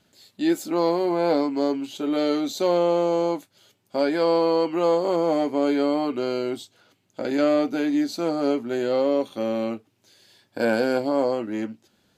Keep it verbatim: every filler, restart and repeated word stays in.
Yisroel Mamshelo Sof Hayom Rav Hayonos Hayadei Yisov Leachar Heharim